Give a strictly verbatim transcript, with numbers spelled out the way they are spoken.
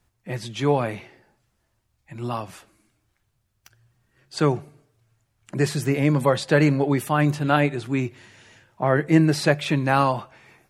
It's joy and love. So, this is the aim of our study, and what we find tonight as we are in the section now